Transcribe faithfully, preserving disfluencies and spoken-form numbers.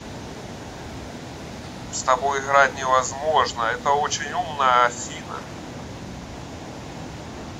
С тобой играть невозможно. Это очень умная Афина.